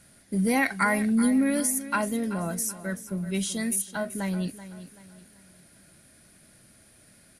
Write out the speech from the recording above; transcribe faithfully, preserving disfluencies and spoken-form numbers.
There are numerous other laws or provisions outlining